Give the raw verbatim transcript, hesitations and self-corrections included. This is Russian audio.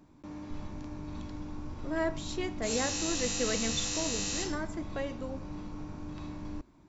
вообще-то я тоже сегодня в школу в двенадцать пойду